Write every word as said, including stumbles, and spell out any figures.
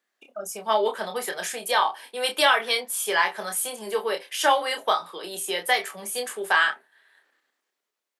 这种情况我可能会选择睡觉，因为第二天起来可能心情就会稍微缓和一些，再重新出发。